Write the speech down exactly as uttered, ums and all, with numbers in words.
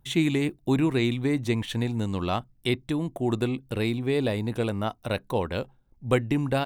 ഏഷ്യയിലെ ഒരു റെയിൽവേ ജംഗ്ഷനിൽ നിന്നുള്ള ഏറ്റവും കൂടുതൽ റെയിൽവേ ലൈനുകളെന്ന റെക്കോർഡ് ബഠിംഡ